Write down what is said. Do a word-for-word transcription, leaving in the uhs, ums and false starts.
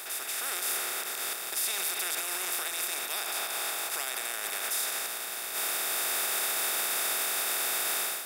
For truth, it seems that there's no room for anything but pride and arrogance.